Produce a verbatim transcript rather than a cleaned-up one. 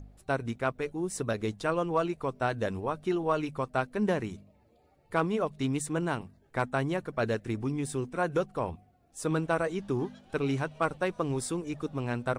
daftar di K P U sebagai calon wali kota dan wakil wali kota Kendari. Kami optimis menang, katanya kepada tribun news ultra dot com. Sementara itu, terlihat partai pengusung ikut mengantar